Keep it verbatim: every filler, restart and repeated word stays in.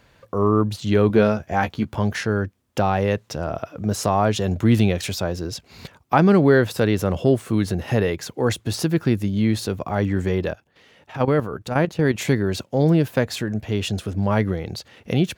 herbs, yoga, acupuncture, diet, uh, massage, and breathing exercises. I'm unaware of studies on whole foods and headaches, or specifically the use of Ayurveda. However, dietary triggers only affect certain patients with migraines, and each